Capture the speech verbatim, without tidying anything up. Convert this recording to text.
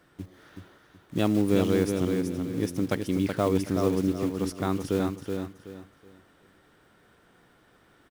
Ja mówię, ja że, mówię jestem, że jestem, jestem taki jestem Michał, taki jestem Michał, zawodnikiem cross country.